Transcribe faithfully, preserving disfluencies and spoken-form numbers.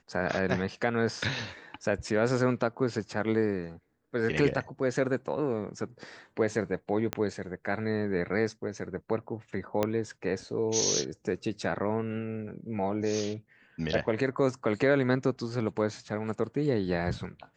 O sea, el mexicano es, o sea, si vas a hacer un taco es echarle, pues es Tiene que el que... taco puede ser de todo, o sea, puede ser de pollo, puede ser de carne, de res, puede ser de puerco, frijoles, queso, este, chicharrón, mole, o sea, Mira, cualquier cosa, cualquier alimento tú se lo puedes echar a una tortilla y ya es un taco.